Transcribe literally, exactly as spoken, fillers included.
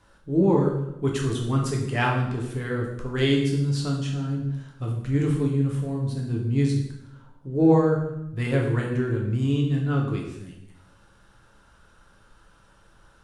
War, which was once a gallant affair of parades in the sunshine, of beautiful uniforms, and of music, war they have rendered a mean and ugly thing.